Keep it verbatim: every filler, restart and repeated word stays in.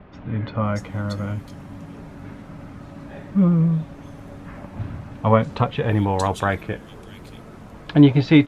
The entire caravan. Mm. I won't touch it anymore, I'll break it. And you can see